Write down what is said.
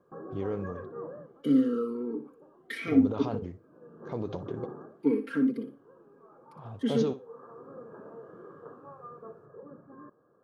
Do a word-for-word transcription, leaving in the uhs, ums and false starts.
你认为？呃，看我们的汉语看不懂，对吧？嗯，看不懂。啊，就是、但是。